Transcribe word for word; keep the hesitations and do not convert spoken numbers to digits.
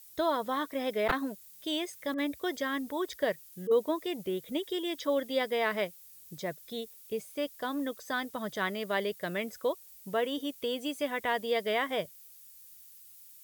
तो अवाक रह गया हूँ कि इस कमेंट को जानबूझकर लोगों के देखने के लिए छोड़ दिया गया है, जबकि इससे कम नुकसान पहुंचाने वाले कमेंट्स को बड़ी ही तेजी से हटा दिया गया है।